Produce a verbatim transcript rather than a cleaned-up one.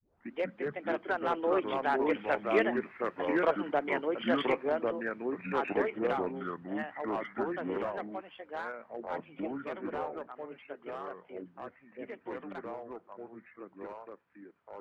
Deve ter temperatura na noite da terça-feira, próximo da meia-noite, já chegando a dois graus. Né? Algumas terças já podem chegar a atingir zero grau na noite da terça-feira. E depois para